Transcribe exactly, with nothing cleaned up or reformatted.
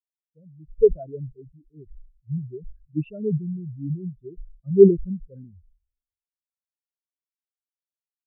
त्या मुख्य कार्यांपैकी एक म्हणजे विषाणूजन्य जीनोमचे अनुलेखन करणे.